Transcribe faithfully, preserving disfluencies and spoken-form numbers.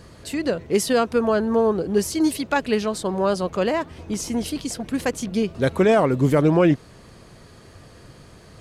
Et ce un peu moins de monde ne signifie pas que les gens sont moins en colère, il signifie qu'ils sont plus fatigués. La colère, le gouvernement... Il...